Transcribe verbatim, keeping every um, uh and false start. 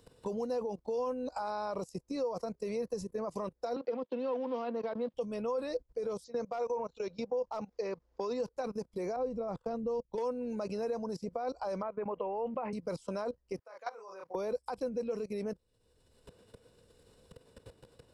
comuna de Concón ha resistido bastante bien este sistema frontal. Hemos tenido algunos anegamientos menores, pero sin embargo nuestro equipo ha eh, podido estar desplegado y trabajando con maquinaria municipal, además de motobombas y personal que está a cargo de poder atender los requerimientos